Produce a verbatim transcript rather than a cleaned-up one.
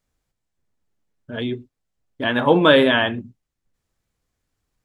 ايوه. يعني هم يعني